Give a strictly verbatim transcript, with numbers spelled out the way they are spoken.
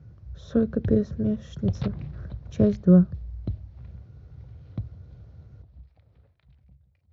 сойка пересмешница часть два